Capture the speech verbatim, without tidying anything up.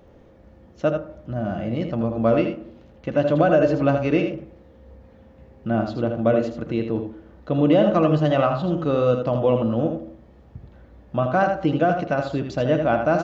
Set. Nah, ini tombol kembali. Kita coba dari sebelah kiri. Nah, sudah kembali seperti itu. Kemudian kalau misalnya langsung ke tombol menu, maka tinggal kita swipe saja ke atas